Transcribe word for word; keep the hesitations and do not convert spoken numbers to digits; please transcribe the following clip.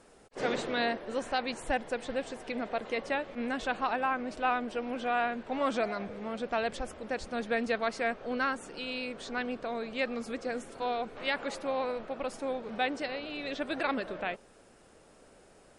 Chciałyśmy zostawić serce przede wszystkim na parkiecie. Nasza hala, myślałam, że może pomoże nam. Może ta lepsza skuteczność będzie właśnie u nas i przynajmniej to jedno zwycięstwo jakoś to po prostu będzie i że wygramy tutaj.